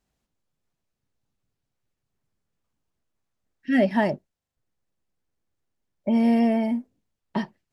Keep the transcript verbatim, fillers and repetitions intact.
はいはい。えー、あ、